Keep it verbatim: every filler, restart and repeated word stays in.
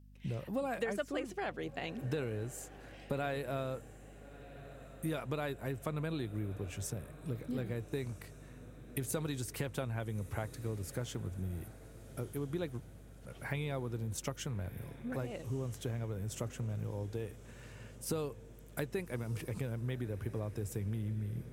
No. Well, I, There's I a place of, for everything. There is. But I, uh, yeah, but I, I fundamentally agree with what you're saying. Like, yeah. like I think if somebody just kept on having a practical discussion with me, uh, it would be like hanging out with an instruction manual. Right. Like, who wants to hang out with an instruction manual all day? So I think, I mean, again, maybe there are people out there saying me, me,